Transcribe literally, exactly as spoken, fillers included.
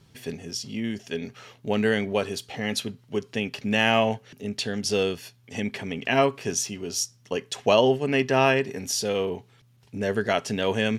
in his youth and wondering what his parents would, would think now in terms of him coming out, because he was like twelve when they died and so never got to know him.